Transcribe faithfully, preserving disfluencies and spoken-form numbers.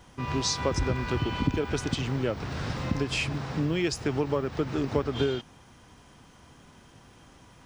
În plus față de anul trecut, chiar peste cinci miliarde. Deci nu este vorba, repet, încă o dată de